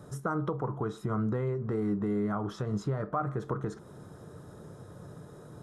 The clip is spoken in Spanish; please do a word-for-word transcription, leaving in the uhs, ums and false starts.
es tanto por cuestión de, de, de ausencia de parques, porque es